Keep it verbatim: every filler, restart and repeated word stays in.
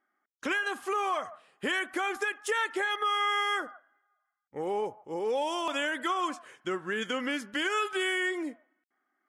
Clear the floor! Here comes the jackhammer! Oh, oh, there it goes! The rhythm is building!